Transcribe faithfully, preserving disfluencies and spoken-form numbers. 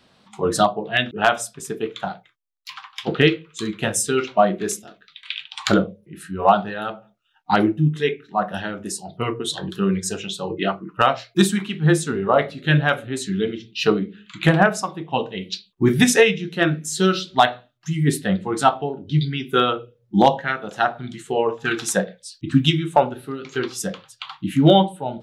for example, and you have specific tag. Okay, so you can search by this tag. Hello, if you run the app, I will do click like I have this on purpose. I will throw an exception so the app will crash. This will keep history, right? You can have history. Let me show you. You can have something called age. With this age, you can search like previous thing. For example, give me the logcat that happened before thirty seconds. It will give you from the first thirty seconds. If you want from